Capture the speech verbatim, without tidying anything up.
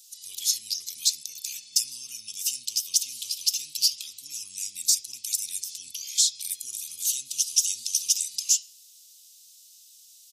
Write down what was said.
Protegemos lo que más importa. Llama ahora al novecientos doscientos doscientos o calcula online en securitas direct punto es. Recuerda novecientos doscientos doscientos.